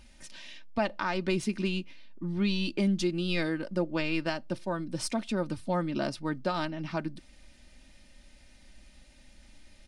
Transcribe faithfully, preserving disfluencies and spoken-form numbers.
But I basically re-engineered the way that the form, the structure of the formulas were done and how to do